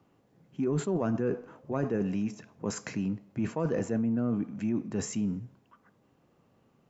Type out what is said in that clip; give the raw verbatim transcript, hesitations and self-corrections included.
He also wondered why the lift was clean before the examiner viewed the scene.